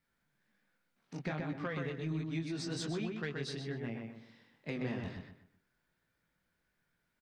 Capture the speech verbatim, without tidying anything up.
God, we pray that you would use us this week. Pray this in your name. Amen.